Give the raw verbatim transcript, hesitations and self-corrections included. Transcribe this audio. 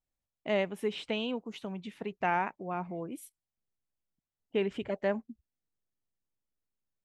É, vocês têm o costume de fritar o arroz, que ele fica até.